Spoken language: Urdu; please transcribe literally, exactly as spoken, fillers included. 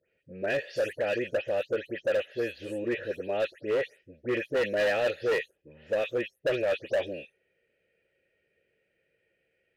میں سرکاری دفاتر کی طرف سے ضروری خدمات کے گرتے معیار سے واقعی تنگ آ چکا ہوں۔